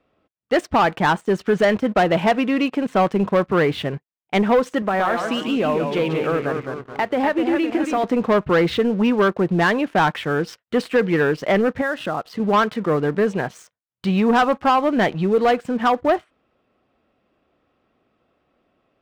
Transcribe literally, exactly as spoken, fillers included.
This podcast is presented by the Heavy Duty Consulting Corporation and hosted by our C E O, Jamie Irvin. At the Heavy Duty Consulting Corporation, we work with manufacturers, distributors, and repair shops who want to grow their business. Do you have a problem that you would like some help with?